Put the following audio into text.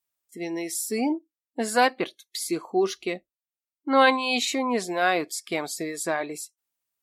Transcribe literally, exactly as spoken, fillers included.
Собственный сын заперт в психушке, но они еще не знают, с кем связались.